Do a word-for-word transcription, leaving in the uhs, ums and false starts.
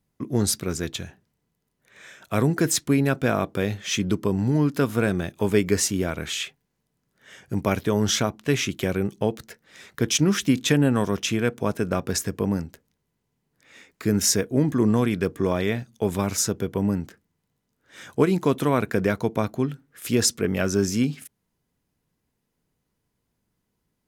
unsprezece. Aruncă-ți pâinea pe ape și după multă vreme o vei găsi iarăși. Împarte-o în șapte și chiar în opt, căci nu știi ce nenorocire poate da peste pământ. Când se umplu norii de ploaie, o varsă pe pământ. Ori încotro ar cădea copacul, fie spre miază zi,